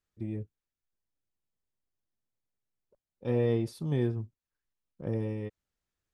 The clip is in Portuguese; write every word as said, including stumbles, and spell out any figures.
Cria. É isso mesmo.